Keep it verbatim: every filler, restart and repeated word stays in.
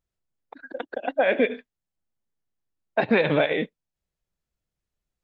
अरे अरे भाई